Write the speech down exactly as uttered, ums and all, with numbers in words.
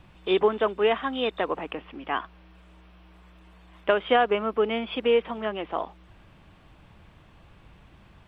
일본 정부에 항의했다고 밝혔습니다. 러시아 외무부는 십일 성명에서